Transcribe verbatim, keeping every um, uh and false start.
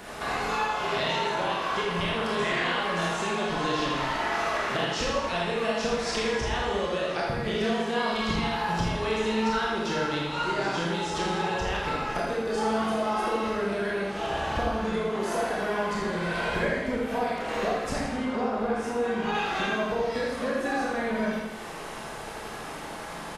Getting hammered with it now in that single position. That choke, I think that choke scared Tad a little bit. He knows now he can't, he can't waste any time with Jeremy. Yeah. Jeremy's, Jeremy's going to attack him. I think this round's a lot over and they're going to probably go to the second round here. Very good fight. A lot of technique, a lot of wrestling. You know, both this, this is a main event.